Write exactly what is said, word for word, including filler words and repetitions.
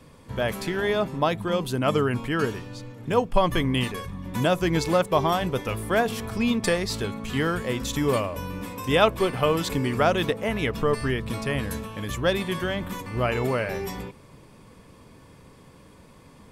Bacteria, microbes, and other impurities. No pumping needed. Nothing is left behind but the fresh, clean taste of pure H two O. The output hose can be routed to any appropriate container and is ready to drink right away.